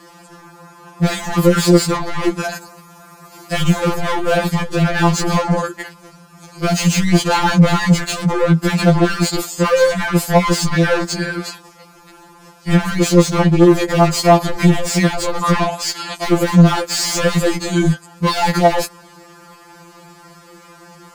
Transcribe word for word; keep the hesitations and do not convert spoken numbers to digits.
When you reverse this, don't look back. And you have no back, then announce no work. But you choose down behind your keyboard, think of ways to throw in a false narrative. Increases don't believe that God stopped the meeting sins on the cross. They may not say they do, but I call